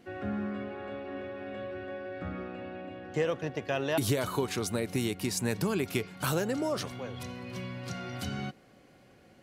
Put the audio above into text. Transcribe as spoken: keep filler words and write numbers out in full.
Я хочу знайти якісь недоліки, але не можу.